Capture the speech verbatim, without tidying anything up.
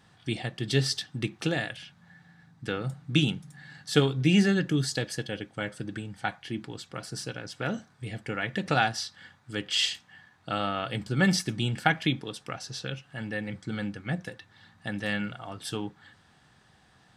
we had to just declare the bean. So these are the two steps that are required for the Bean Factory post processor as well. We have to write a class which uh, implements the Bean Factory post processor, and then implement the method, and then also